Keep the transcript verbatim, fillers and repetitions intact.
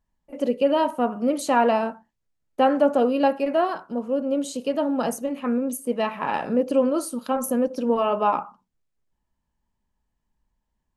متر كده، فبنمشي على تندة طويلة كده، المفروض نمشي كده، هم قاسمين حمام السباحة متر ونص وخمسة متر ورا بعض.